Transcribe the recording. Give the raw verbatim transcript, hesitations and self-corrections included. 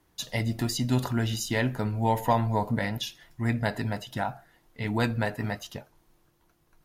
édite aussi d'autres logiciels comme Wolfram Workbench, Grid Mathematica et Web Mathematica.